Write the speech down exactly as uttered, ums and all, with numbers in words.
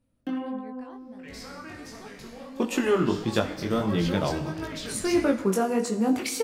호출률을 높이자 이런 얘기가 나온 것 같아요. 수입을 보장해주면 택시